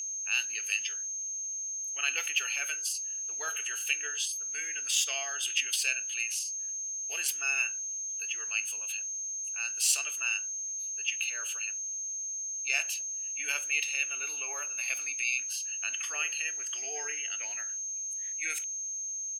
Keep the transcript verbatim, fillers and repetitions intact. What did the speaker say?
and the avenger. When I look at your heavens, the work of your fingers, the moon and the stars which you have set in place, what is man that you are mindful of him, and the Son of Man that you care for him? Yet you have made him a little lower than the heavenly beings, and crowned him with glory and honour. You have